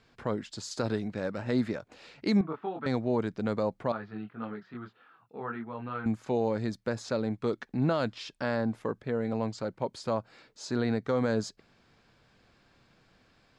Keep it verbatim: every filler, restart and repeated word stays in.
approach to studying their behaviour. Even before being awarded the Nobel Prize in Economics, he was already well known for his best-selling book Nudge and for appearing alongside pop star Selena Gomez